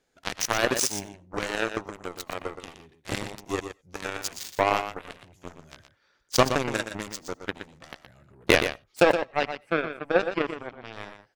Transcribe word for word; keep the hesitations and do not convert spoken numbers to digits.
I try to see where the windows are located and if there's a spot where I can fill in there. Something that makes it a pretty background or whatever. Yeah. So, like, for, for those kids who are